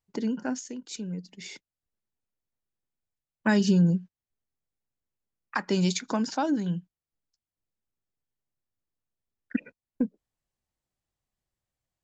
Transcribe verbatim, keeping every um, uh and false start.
trinta centímetros. Imagine. Ah, tem gente que come sozinho.